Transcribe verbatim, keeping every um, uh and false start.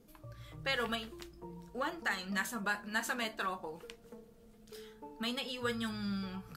Pero may one time, nasa, nasa metro ko, may naiwan yung